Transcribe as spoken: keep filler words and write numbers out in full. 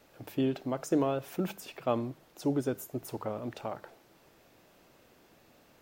Empfiehlt maximal fünfzig Gramm zugesetzten Zucker am Tag.